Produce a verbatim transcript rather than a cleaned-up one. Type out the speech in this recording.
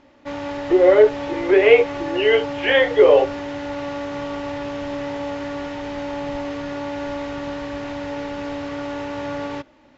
Let's make new jingle.